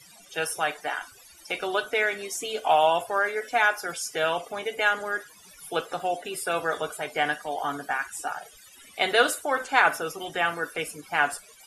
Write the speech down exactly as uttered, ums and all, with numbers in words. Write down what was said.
just like that. Take a look there and you see all four of your tabs are still pointed downward. Flip the whole piece over, it looks identical on the back side. And those four tabs, those little downward facing tabs,